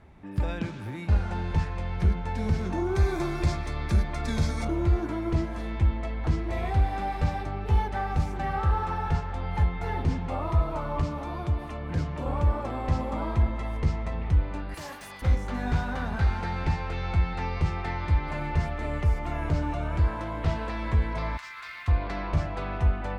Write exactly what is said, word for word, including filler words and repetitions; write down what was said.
Ta любви.